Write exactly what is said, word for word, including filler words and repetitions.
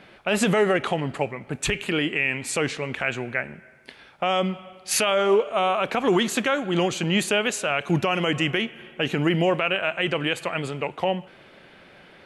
And this is a very, very common problem, particularly in social and casual gaming. Um, so uh, a couple of weeks ago, we launched a new service uh, called DynamoDB. Uh, you can read more about it at A W S dot amazon dot com.